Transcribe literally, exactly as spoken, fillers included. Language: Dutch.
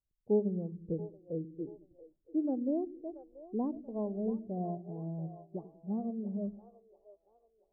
corion punt e u. Stuur me een mailtje, laat vooral weten uh, ja, waarom je heel